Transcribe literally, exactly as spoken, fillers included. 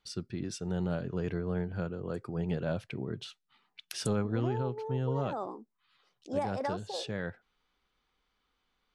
recipes, and then I later learned how to like wing it afterwards. So it really oh, helped me a lot. Well. I yeah, got it to also, share.